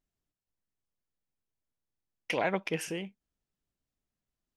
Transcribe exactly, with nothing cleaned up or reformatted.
Claro que sí.